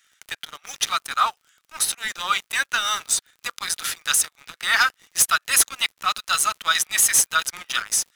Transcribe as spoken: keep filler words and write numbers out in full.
Metrô multilateral, construído há oitenta anos depois do fim da Segunda Guerra, está desconectado das atuais necessidades mundiais.